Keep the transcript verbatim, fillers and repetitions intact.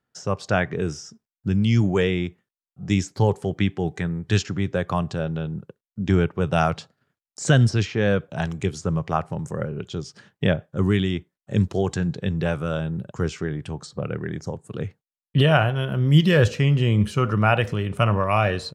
Substack is the new way these thoughtful people can distribute their content and do it without censorship, and gives them a platform for it, which is, yeah, a really important endeavor. And Chris really talks about it really thoughtfully. Yeah, and uh, media is changing so dramatically in front of our eyes.